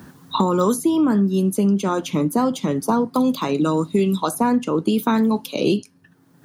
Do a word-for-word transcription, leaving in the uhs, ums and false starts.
何老師問現正在長洲長洲東堤路勸學生早啲返屋企